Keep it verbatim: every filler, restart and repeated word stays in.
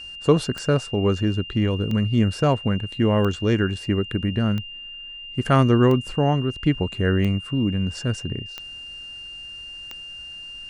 So successful was his appeal that when he himself went a few hours later to see what could be done, he found the road thronged with people carrying food and necessities.